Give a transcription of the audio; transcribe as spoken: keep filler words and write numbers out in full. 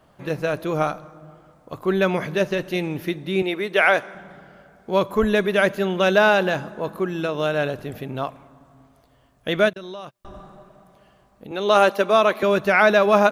محدثاتها وكل محدثة في الدين بدعة وكل بدعة ضلالة وكل ضلالة في النار. عباد الله، إن الله تبارك وتعالى وهب